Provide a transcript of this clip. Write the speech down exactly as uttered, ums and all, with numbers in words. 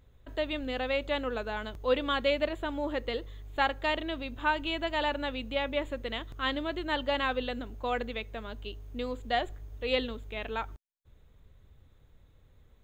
കർത്തവ്യം നിറവേറ്റാനുള്ളതാണ്. ഒരു മതേതര സമൂഹത്തിൽ സർക്കാരിന് വിഭാഗീയത കലർന്ന വിദ്യാഭ്യാസത്തിന് അനുമതി നൽകാനാവില്ലെന്നും കോടതി വ്യക്തമാക്കി. News desk, real news Kerala.